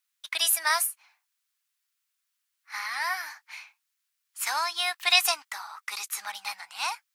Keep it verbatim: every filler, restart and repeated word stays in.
クリスマス。ああ、そういうプレゼントを送るつもりなのね。